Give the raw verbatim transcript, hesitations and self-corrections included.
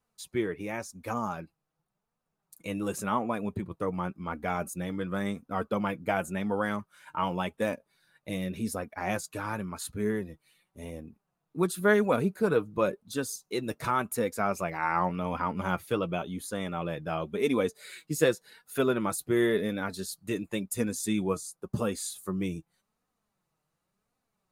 spirit. He asked God. And listen, I don't like when people throw my, my God's name in vain or throw my God's name around. I don't like that. And he's like, I asked God in my spirit, and, and which very well he could have, but just in the context, I was like, I don't know. I don't know how I feel about you saying all that, dog. But anyways, he says, feel it in my spirit. And I just didn't think Tennessee was the place for me.